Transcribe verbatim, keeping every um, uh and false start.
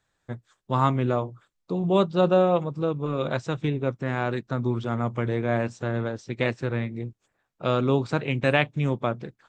वहां मिलाओ। तो बहुत ज्यादा मतलब अ, ऐसा फील करते हैं यार, इतना दूर जाना पड़ेगा, ऐसा है वैसे कैसे रहेंगे। अ, लोग सर इंटरेक्ट नहीं हो पाते।